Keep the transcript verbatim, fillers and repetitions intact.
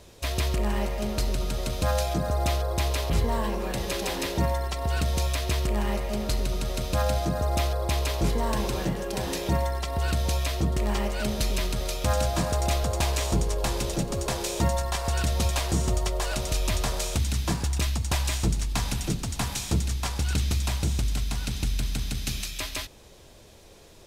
Glide into it. Fly, ride or die. Glide into it. Fly, ride or die. Glide into it.